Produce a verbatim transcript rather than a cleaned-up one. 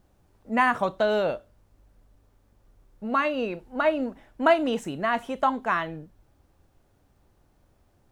หน้าเคาน์เตอร์ไม่ไม่ไม่มีสีหน้าที่ต้องการ